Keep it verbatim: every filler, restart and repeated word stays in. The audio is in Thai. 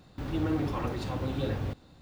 พี่ไม่มีความรับผิดชอบเรื่องนี้เลย